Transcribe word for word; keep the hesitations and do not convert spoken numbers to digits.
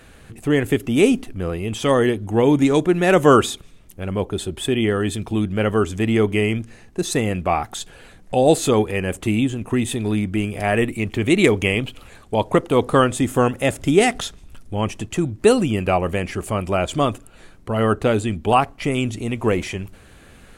three hundred fifty-eight million dollars, sorry, to grow the open metaverse. Animoca subsidiaries include metaverse video game The Sandbox. Also N F Ts increasingly being added into video games, while cryptocurrency firm F T X launched a two billion dollars venture fund last month, prioritizing blockchain's integration